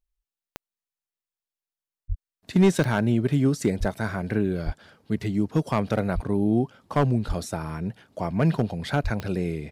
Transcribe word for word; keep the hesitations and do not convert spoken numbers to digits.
ที่นี่สถานีวิทยุเสียงจากทหารเรือวิทยุเพื่อความตระหนักรู้ข้อมูลข่าวสารความมั่นคงของชาติทางทะเล